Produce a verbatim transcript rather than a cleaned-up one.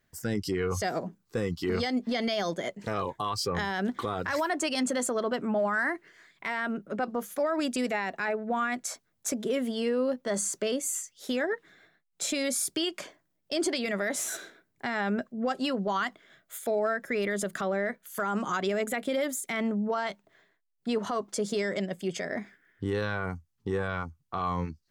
Thank you. So thank you. You, you nailed it. Oh, awesome. Um, Glad. I want to dig into this a little bit more. Um, but before we do that, I want to give you the space here to speak into the universe um, what you want for creators of color from audio executives and what you hope to hear in the future. Yeah, yeah. Um,